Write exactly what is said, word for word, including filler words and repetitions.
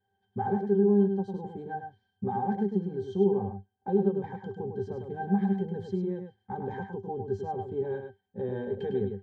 معركة الرواية انتصروا فيها، معركة الصورة أيضا بحققوا انتصار فيها، المعركة النفسية عم بحققوا انتصار فيها كبير.